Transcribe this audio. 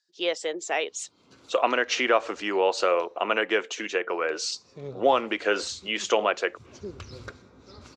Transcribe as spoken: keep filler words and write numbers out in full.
Yes, insights. So I'm going to cheat off of you also. I'm going to give two takeaways. One, because you stole my takeaway.